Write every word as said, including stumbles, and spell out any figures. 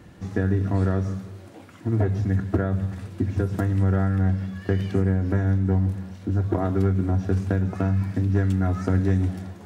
Chceli oraz wiecznych praw i przesłań moralne, te, które będą zapadły w nasze serca, będziemy na co dzień